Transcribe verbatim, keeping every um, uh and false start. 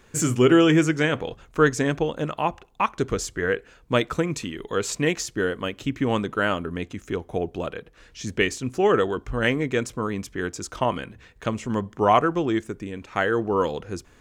This is literally his example. For example, an opt- octopus spirit might cling to you, or a snake spirit might keep you on the ground or make you feel cold-blooded. She's based in Florida, where praying against marine spirits is common. It comes from a broader belief that the entire world has